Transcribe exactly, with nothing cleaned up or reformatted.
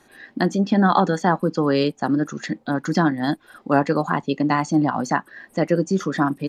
那今天呢，奥德赛会作为咱们的主持呃主讲人，围绕这个话题跟大家先聊一下，在这个基础上陪